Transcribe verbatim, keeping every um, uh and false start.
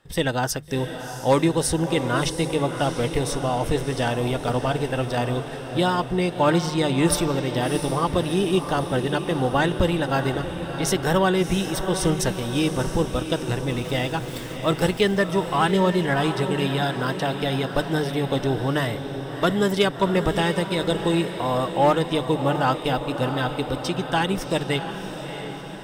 से लगा सकते हो। ऑडियो को सुन के नाश्ते के वक्त आप बैठे हो, सुबह ऑफिस में जा रहे हो या कारोबार की तरफ जा रहे हो या अपने कॉलेज या यूनिवर्सिटी वगैरह जा रहे हो, तो वहाँ पर ये एक काम कर देना, अपने मोबाइल पर ही लगा देना, जिससे घर वाले भी इसको सुन सकें। ये भरपूर बरकत घर में लेके आएगा और घर के अंदर जो आने वाली लड़ाई झगड़े या नाचा क्या या बदनज़रियों का जो होना है, बदनज़री आपको हमने बताया था कि अगर कोई औरत या कोई मर्द आके आपके घर में आपके बच्चे की तारीफ़ कर दे